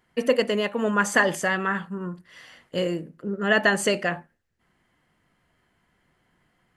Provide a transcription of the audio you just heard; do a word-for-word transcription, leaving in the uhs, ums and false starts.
Viste que tenía como más salsa, más, mm, eh, no era tan seca.